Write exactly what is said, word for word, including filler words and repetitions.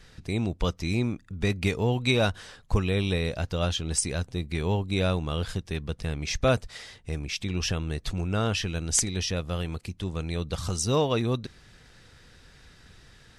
ופרטיים בגיאורגיה, כולל התראה של נשיאת גיאורגיה ומערכת בתי המשפט. הם השתילו שם תמונה של הנשיא לשעבר עם הכיתוב אני עוד אחזור, היוד